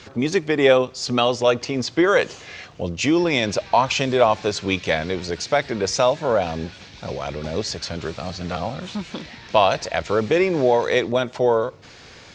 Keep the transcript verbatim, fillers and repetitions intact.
Music video Smells Like Teen Spirit. Well, Julien's auctioned it off this weekend. It was expected to sell for around, oh, I don't know, six hundred thousand dollars. But after a bidding war, it went for